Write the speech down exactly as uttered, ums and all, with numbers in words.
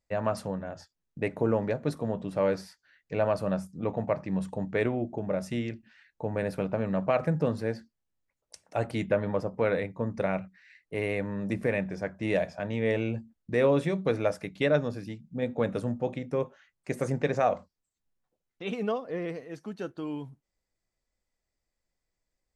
de Amazonas de Colombia, pues como tú sabes, el Amazonas lo compartimos con Perú, con Brasil, con Venezuela también una parte, entonces aquí también vas a poder encontrar em, diferentes actividades a nivel de ocio, pues las que quieras, no sé si me cuentas un poquito que estás interesado. Sí, ¿no? Eh, escucho tu,